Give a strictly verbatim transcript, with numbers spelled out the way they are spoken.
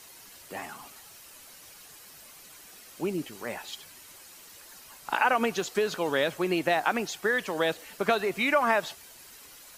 down. We need to rest. I don't mean just physical rest. We need that. I mean spiritual rest, because if you don't have